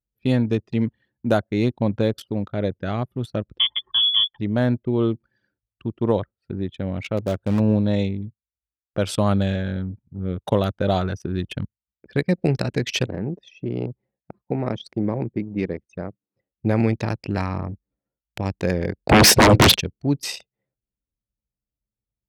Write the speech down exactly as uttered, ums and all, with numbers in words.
fie în detrim dacă e contextul în care te afli, s-ar putea detrimentul tuturor, să zicem așa, dacă nu unei persoane colaterale, să zicem. Cred că ai punctat excelent și acum aș schimba un pic direcția. Ne-am uitat la poate cum suntem percepuți